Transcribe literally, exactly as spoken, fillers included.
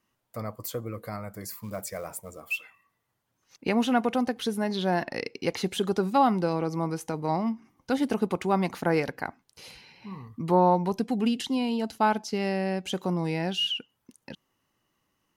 to na potrzeby lokalne to jest Fundacja Las na Zawsze. Ja muszę na początek przyznać, że jak się przygotowywałam do rozmowy z tobą, to się trochę poczułam jak frajerka. Hmm. Bo, bo ty publicznie i otwarcie przekonujesz,